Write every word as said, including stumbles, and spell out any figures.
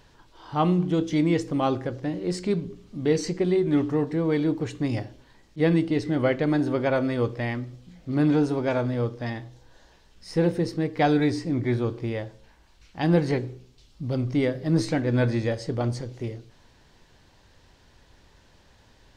हम जो चीनी इस्तेमाल करते हैं इसकी बेसिकली न्यूट्रिटिव वैल्यू कुछ नहीं है, यानी कि इसमें विटामिन्स वगैरह नहीं होते हैं, मिनरल्स वगैरह नहीं होते हैं, सिर्फ इसमें कैलोरीज इंक्रीज़ होती है, एनर्जी बनती है, इंस्टेंट एनर्जी जैसे बन सकती है।